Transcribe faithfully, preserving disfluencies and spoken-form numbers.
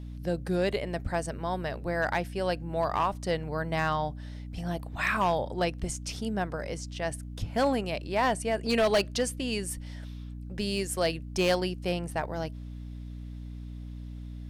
the good in the present moment, where I feel like more often we're now being like, wow, like this team member is just killing it. Yes, yes. You know, like just these, these like daily things that we're like,